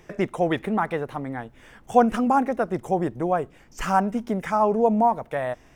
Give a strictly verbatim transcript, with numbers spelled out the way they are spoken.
ติดโควิดขึ้นมาแกจะทำยังไงคนทั้งบ้านก็จะติดโควิดด้วยฉันที่กินข้าวร่วมหม้อกับแก